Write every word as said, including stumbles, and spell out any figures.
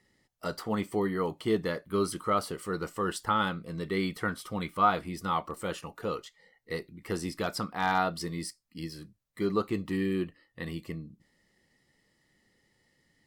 a twenty-four-year-old kid that goes to CrossFit for the first time, and the day he turns twenty-five, he's now a professional coach it, because he's got some abs and he's he's a good-looking dude, and he can